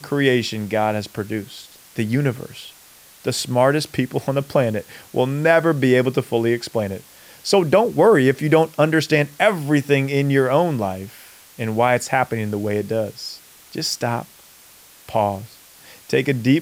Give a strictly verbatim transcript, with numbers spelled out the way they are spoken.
creation God has produced, the universe. The smartest people on the planet will never be able to fully explain it. So don't worry if you don't understand everything in your own life and why it's happening the way it does. Just stop, pause, take a deep